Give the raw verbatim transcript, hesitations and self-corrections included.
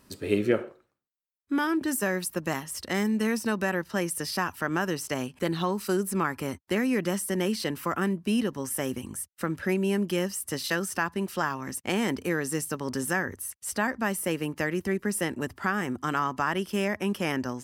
his behaviour. Mom deserves the best, and there's no better place to shop for Mother's Day than Whole Foods Market. They're your destination for unbeatable savings, from premium gifts to show-stopping flowers and irresistible desserts. Start by saving thirty-three percent with Prime on all body care and candles.